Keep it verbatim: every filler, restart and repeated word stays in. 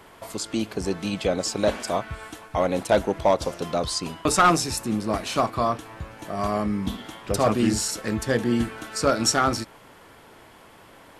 For speakers, a D J and a selector are an integral part of the dub scene. Sound systems like Shaka, um, Tubbies, Entebbe, certain sounds